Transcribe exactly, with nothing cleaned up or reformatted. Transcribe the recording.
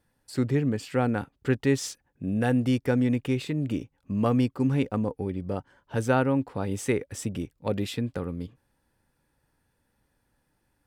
ꯁꯨꯙꯤꯔ ꯃꯤꯁ꯭ꯔꯥꯅ ꯄ꯭ꯔꯤꯇꯤꯁ ꯅꯟꯗꯤ ꯀꯝꯃ꯭ꯌꯨꯅꯤꯀꯦꯁꯟꯒꯤ ꯃꯃꯤ ꯀꯨꯝꯍꯩ ꯑꯃ ꯑꯣꯏꯔꯤꯕ ꯍꯖꯥꯔꯣꯟ ꯈ꯭ꯋꯥꯏꯁꯦꯟ ꯑꯁꯤꯒꯤ ꯑꯣꯗꯤꯁꯟ ꯇꯧꯔꯝꯃꯤ꯫